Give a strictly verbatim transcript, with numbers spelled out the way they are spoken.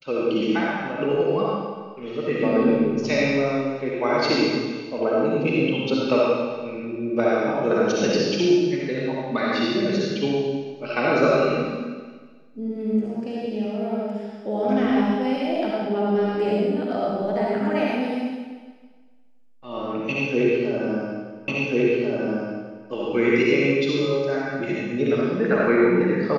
thời kỳ Pháp và đô hộ á, thì mình có thể vào đấy xem uh, cái quá trình hoặc là những vị anh hùng dân tộc, um, và họ làm rất là chỉnh chu. Em thấy họ bài trí rất là chỉnh chu và khá là rộng nữa. Ừ, ok chị nhớ rồi. Ủa Đấy. mà Huế ở và mà biển ở Đà Nẵng có đẹp không em? Ờ, em thấy là em thấy là ở Huế thì em chưa ra biển, nhưng mà không biết là Huế có biển hay không.